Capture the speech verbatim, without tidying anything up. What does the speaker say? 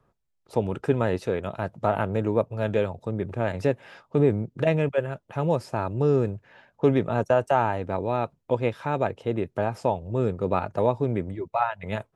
สมมุติขึ้นมาเฉยๆเนาะอาจบางอันไม่รู้แบบเงินเดือนของคุณบิ่มเท่าไหร่อย่างเช่นคุณบิ่มได้เงินเดือนทั้งหมดสามหมื่นคุณบิ่มอาจจะจ่ายแบบว่าโอเคค่าบัตรเครดิตไปละสองหมื่นกว่าบาทแต่ว่าคุณบิ่มอยู่บ้านอย่างเงี้ย